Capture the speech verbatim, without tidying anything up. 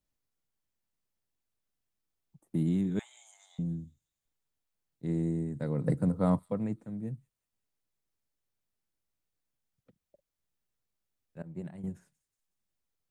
Sí, oye, eh, ¿te acordás cuando jugábamos Fortnite también? También años.